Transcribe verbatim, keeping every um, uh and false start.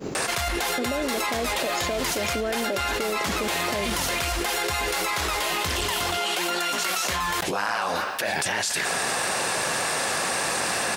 Among the five cat songs was one that killed both times. Wow, fantastic.